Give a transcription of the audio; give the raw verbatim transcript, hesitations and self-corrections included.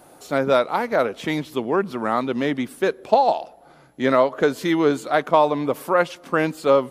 And I thought, I got to change the words around to maybe fit Paul, you know, because he was, I call him the Fresh Prince of